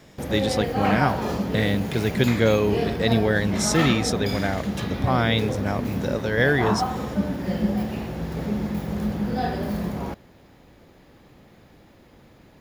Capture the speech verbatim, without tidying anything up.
They just like went out, and because they couldn't go anywhere in the city, so they went out to the Pines and out in the other areas.